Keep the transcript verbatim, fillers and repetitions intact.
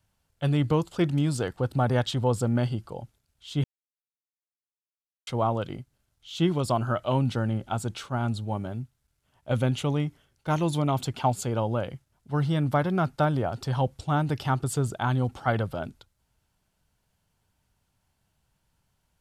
And they both played music with Mariachi Voz in Mexico. She had sexuality. She was on her own journey as a trans woman. Eventually, Carlos went off to Cal State L A, where he invited Natalia to help plan the campus's annual Pride event.